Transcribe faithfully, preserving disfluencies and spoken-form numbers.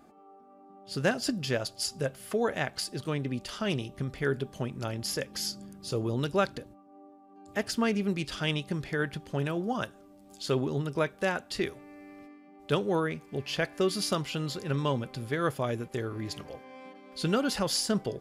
So that suggests that four x is going to be tiny compared to zero point nine six, so we'll neglect it. X might even be tiny compared to zero point zero one, so we'll neglect that too. Don't worry, we'll check those assumptions in a moment to verify that they're reasonable. So notice how simple